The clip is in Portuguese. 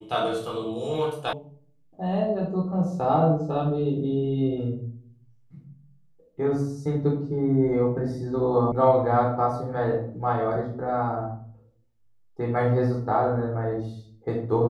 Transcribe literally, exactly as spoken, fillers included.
tá gostando muito, tá? É, já tô cansado, sabe? E eu sinto que eu preciso galgar passos me- maiores para ter mais resultado, né? Mais retorno